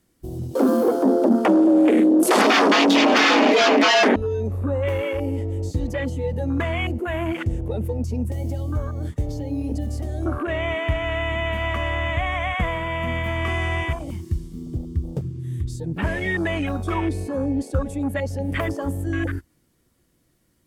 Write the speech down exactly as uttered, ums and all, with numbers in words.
是沾血的玫瑰，管风琴在角落呻吟着晨晖。审判日没有钟声，兽群在神坛上嘶。